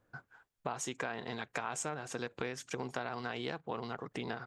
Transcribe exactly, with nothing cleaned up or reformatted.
básica en, en la casa. Se le puedes preguntar a una I A por una rutina